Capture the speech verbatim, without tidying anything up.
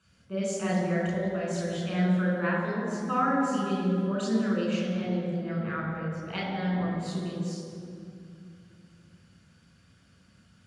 This, as we are told by Sir Stanford Raffles, far exceeded in force and duration any of the known outbreaks of Etna or Vesuvius.